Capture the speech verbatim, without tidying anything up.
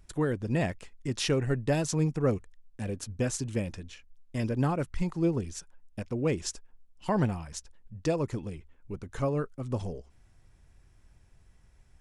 Square at the neck, it showed her dazzling throat at its best advantage, and a knot of pink lilies at the waist harmonized delicately with the color of the whole.